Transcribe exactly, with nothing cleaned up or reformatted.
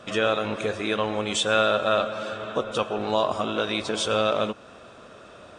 رجالا كثيرا ونساء واتقوا الله الذي تساءلون